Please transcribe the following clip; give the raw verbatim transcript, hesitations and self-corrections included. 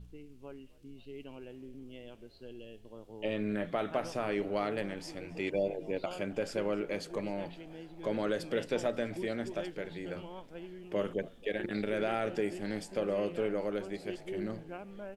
En Nepal pasa igual en el sentido de que la gente se vuelve, es como, como les prestes atención, estás perdido. Porque quieren enredar, te dicen esto, lo otro, y luego les dices que no.